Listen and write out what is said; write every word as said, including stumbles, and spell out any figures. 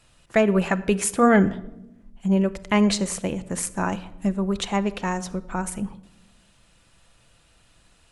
"Fred, we have big storm," and he looked anxiously at the sky, over which heavy clouds were passing.